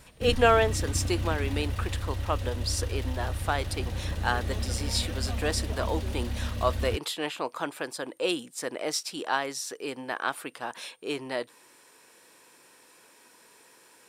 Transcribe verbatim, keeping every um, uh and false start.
Ignorance and stigma remain critical problems in uh, fighting uh, the disease. She was addressing the opening of the International Conference on AIDS and S T Is in Africa in uh,